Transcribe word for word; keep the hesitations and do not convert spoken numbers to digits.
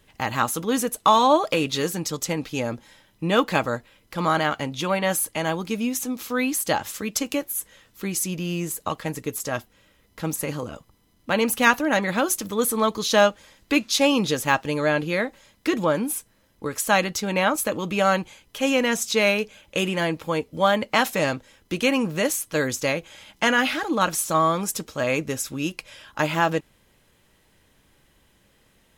At House of Blues, it's all ages until ten p.m. No cover. Come on out and join us, and I will give you some free stuff. Free tickets, free C Ds, all kinds of good stuff. Come say hello. My name's Catherine. I'm your host of the Listen Local show. Big changes happening around here. Good ones. We're excited to announce that we'll be on K N S J eighty-nine point one F M beginning this Thursday. And I had a lot of songs to play this week. I have it.